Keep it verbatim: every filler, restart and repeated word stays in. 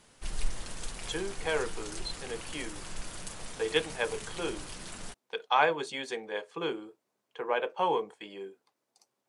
Two caribous in a queue. They didn't have a clue that I was using their flu to write a poem for you.